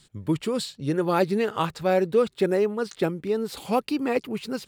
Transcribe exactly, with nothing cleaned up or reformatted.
بہٕ چھس ینہٕ واجنہ آتھوارِ دۄہ چنئی منٛز چیمپئنز ہاکی میچ وٕچھنس